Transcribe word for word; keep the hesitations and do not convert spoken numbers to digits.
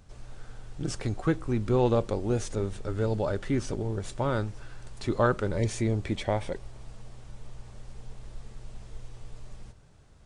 This can quickly build up a list of available I Ps that will respond to A R P and I C M P traffic.